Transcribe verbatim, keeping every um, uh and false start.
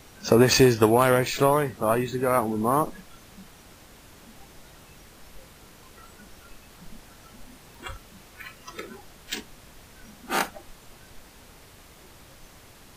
So this is the Y-race lorry that I used to go out with Mark.